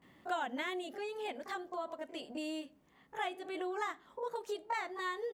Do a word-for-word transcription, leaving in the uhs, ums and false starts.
ก่อนหน้านี้ก็ยังเห็นว่าทำตัวปกติดีใครจะไปรู้ล่ะว่าเขาคิดแบบนั้น